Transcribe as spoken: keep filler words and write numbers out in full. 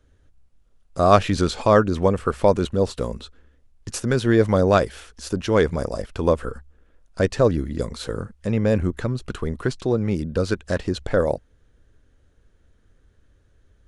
Ah, she's as hard as one of her father's millstones. It's the misery of my life, it's the joy of my life, to love her. I tell you, young sir, any man who comes between Crystal and me does it at his peril.